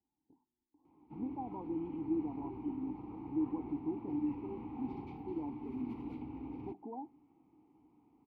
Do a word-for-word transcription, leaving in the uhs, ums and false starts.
Vous pas abandonné l'idée d'avoir les voies plutôt comme des choses plus difficiles à obtenir. Pourquoi?